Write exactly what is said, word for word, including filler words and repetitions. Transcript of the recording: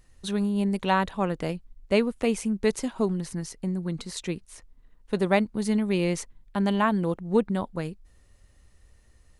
ringing in the glad holiday, they were facing bitter homelessness in the winter streets, for the rent was in arrears and the landlord would not wait.